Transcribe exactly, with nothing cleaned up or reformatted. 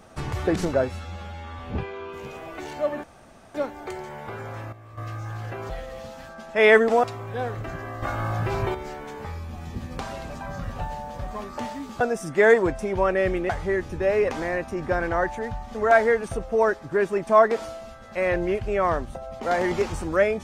Stay tuned, guys. Hey, everyone. Gary. This is Gary with T one Ammunition here today at Manatee Gun and Archery. We're out here to support Grizzly Targets and Mutiny Arms. We're out here getting some range